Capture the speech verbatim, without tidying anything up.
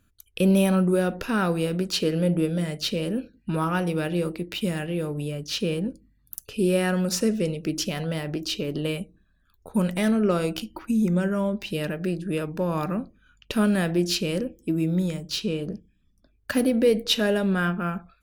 I nino dwe apar wiye abicel me dwe me acel mwaka alip aryo ki pyera aryo wiye acel kiyero Museveni pi tyene me abicel-le kun en oloyo ki kwir maromo pyera abic wiye aboro tone abicel i wi mia acel. Kadi bed calo amaka